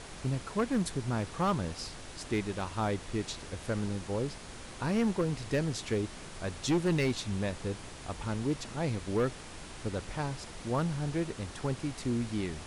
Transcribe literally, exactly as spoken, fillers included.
"In accordance with my promise," stated a high-pitched, effeminate voice, "I am going to demonstrate a juvenation method upon which I have worked for the past one hundred twenty-two years.